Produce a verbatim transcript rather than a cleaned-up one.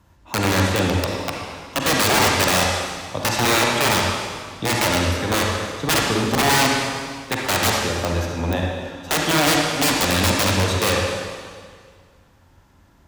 反応してるのか。例えばだったら私はもちろんインスタなんですけど、しばらくブログステッカー出してやったんですけどもね、最近はインスタに変更して